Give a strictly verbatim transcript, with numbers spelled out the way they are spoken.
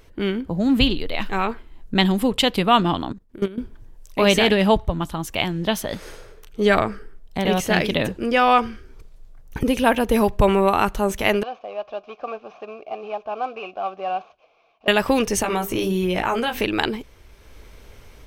Mm. Och hon vill ju det. Ja. Men hon fortsätter ju vara med honom. Mm. Och exakt. Är det då i hopp om att han ska ändra sig? Ja, eller exakt. Vad tänker du? Ja, det är klart att det är hopp om att han ska ändra sig. Jag tror att vi kommer få se en helt annan bild av deras relation tillsammans i andra filmen.